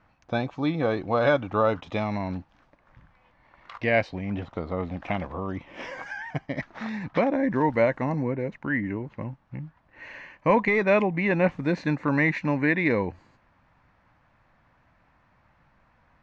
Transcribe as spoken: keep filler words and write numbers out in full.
thankfully. I, well, I had to drive to town on gasoline just because I was in kind of a hurry. But I drove back on wood as per usual, so... Yeah. Okay, that'll be enough of this informational video.